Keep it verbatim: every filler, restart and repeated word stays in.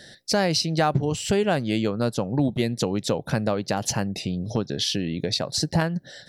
在新加坡虽然也有那种路边走一走看到一家餐厅或者是一个小吃摊，